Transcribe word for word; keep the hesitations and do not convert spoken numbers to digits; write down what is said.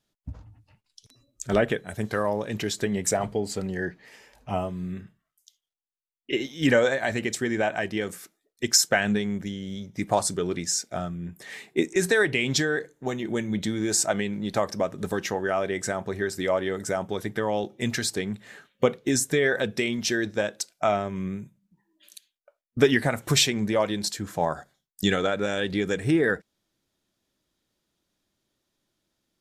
I like it. I think they're all interesting examples, and you're, um, you know, I think it's really that idea of expanding the the possibilities. Um, is, is there a danger when you when we do this? I mean, you talked about the, the virtual reality example. Here's the audio example. I think they're all interesting, but is there a danger that um, that you're kind of pushing the audience too far? You know, that, that idea that here,